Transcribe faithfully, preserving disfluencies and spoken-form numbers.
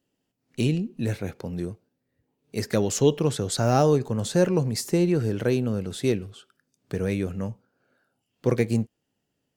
Él les respondió: es que a vosotros se os ha dado el conocer los misterios del reino de los cielos, pero a ellos no, porque quien